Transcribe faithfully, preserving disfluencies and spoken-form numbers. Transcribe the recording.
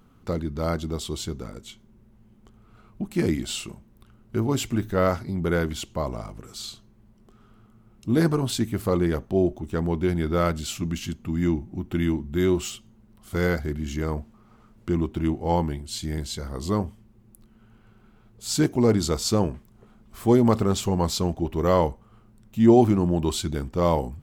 totalidade da sociedade. O que é isso? Eu vou explicar em breves palavras. Lembram-se que falei há pouco que a modernidade substituiu o trio Deus, fé, religião, pelo trio homem, ciência, razão? Secularização foi uma transformação cultural que houve no mundo ocidental